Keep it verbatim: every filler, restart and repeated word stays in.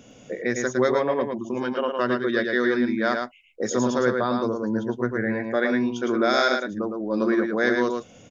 ese juego no me puso un momento nostálgico, ya que hoy en día eso no se ve tanto. Los niños prefieren estar en un celular, haciendo, jugando videojuegos,